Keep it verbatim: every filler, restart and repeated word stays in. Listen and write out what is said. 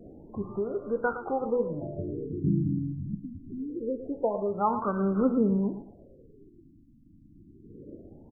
Écoutez, des parcours de vie, vécus par des gens comme vous et nous,